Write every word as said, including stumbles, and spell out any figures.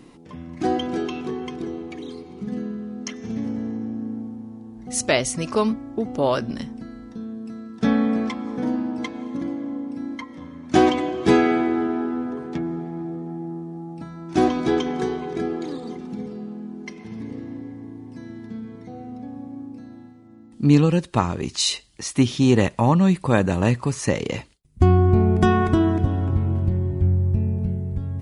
S pesnikom u podne. Milorad Pavić, stihire onoj koja daleko seje.